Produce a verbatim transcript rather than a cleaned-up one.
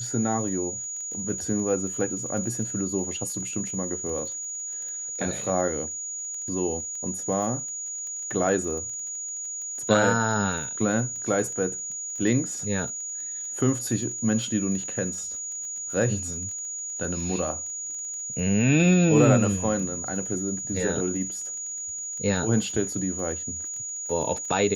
Szenario, beziehungsweise vielleicht ist es ein bisschen philosophisch, hast du bestimmt schon mal gehört. Eine Geil. Frage. So, und zwar Gleise. Zwei Ah, Gle Gleisbett links, ja. fünfzig Menschen, die du nicht kennst. Rechts, Mhm. deine Mutter oder deine Mm. Freundin, eine Person, die du sehr Ja, doll liebst. ja. Wohin stellst du die Weichen? Boah, auf beide